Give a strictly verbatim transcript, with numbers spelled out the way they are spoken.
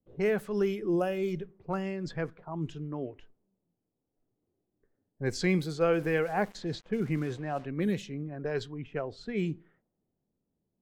carefully laid plans have come to naught. And it seems as though their access to him is now diminishing, and as we shall see,